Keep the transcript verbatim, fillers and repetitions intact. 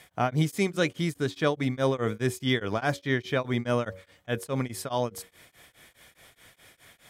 Um, he seems like he's the Shelby Miller of this year. Last year, Shelby Miller had so many solids.